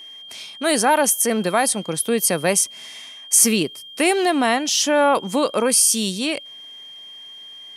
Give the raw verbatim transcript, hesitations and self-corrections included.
Ну і зараз цим девайсом користується весь світ. Тим не менш, в Росії